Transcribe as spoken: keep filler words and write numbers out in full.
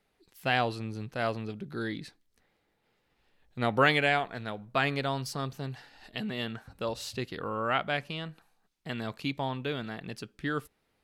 thousands and thousands of degrees. And they'll bring it out and they'll bang it on something and then they'll stick it right back in and they'll keep on doing that. And it's a pure